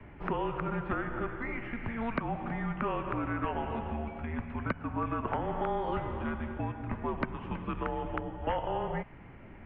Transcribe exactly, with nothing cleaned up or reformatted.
सागर जय कपीश तियो लोकी उजागर रामदूती तुलित बलधामा अंजनी पुत्र पवन सुत नामा महावीर।